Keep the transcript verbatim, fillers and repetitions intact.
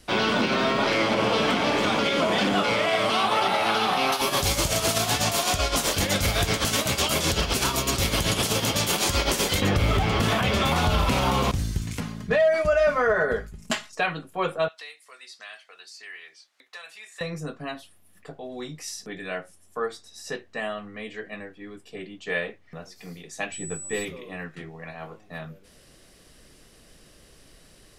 Merry whatever! It's time for the fourth update for the Smash Brothers series. We've done a few things in the past couple of weeks. We did our first sit-down major interview with K D J. That's going to be essentially the big interview we're going to have with him.